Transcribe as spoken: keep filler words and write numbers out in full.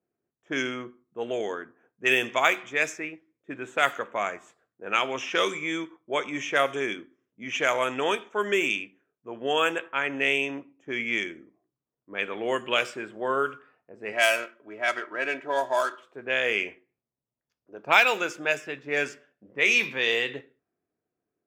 to the Lord. Then invite Jesse to the sacrifice, and I will show you what you shall do. You shall anoint for me the one I name to you." May the Lord bless his word as they have, we have it read into our hearts today. The title of this message is David